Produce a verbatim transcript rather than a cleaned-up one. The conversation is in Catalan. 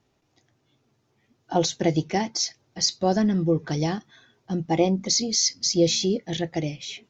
Els predicats es poden embolcallar amb parèntesis si així es requereix.